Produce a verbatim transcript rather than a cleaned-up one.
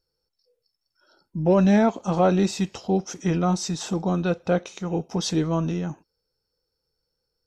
Bonner rallie ses troupes et lance une seconde attaque qui repousse les Vendéens.